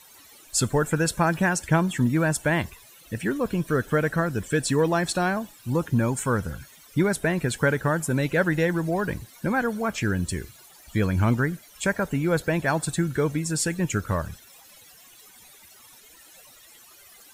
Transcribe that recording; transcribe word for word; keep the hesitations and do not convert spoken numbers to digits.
Support for this podcast comes from U S. Bank. If you're looking for a credit card that fits your lifestyle, look no further. U S. Bank has credit cards that make every day rewarding, no matter what you're into. Feeling hungry? Check out the U S. Bank Altitude Go Visa Signature Card.